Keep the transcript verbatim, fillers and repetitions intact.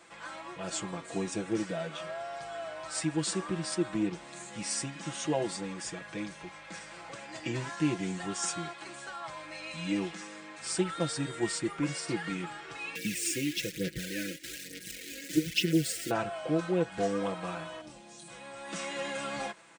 Mas uma coisa é verdade. Se você perceber que sinto sua ausência a tempo, eu terei você. E eu sei fazer você perceber e sem te atrapalhar, vou te mostrar como é bom amar.